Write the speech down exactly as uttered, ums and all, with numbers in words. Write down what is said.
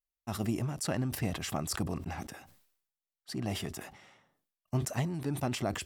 Haare wie immer zu einem Pferdeschwanz gebunden hatte. Sie lächelte, und einen Wimpernschlag